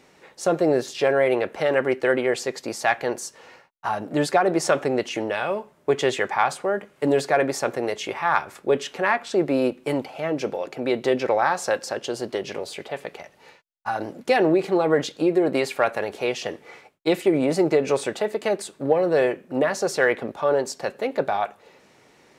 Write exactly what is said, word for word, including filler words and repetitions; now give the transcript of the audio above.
something that's generating a pin every thirty or sixty seconds, um, there's got to be something that you know, which is your password, and there's got to be something that you have, which can actually be intangible. It can be a digital asset, such as a digital certificate. Um, again, we can leverage either of these for authentication. If you're using digital certificates, one of the necessary components to think about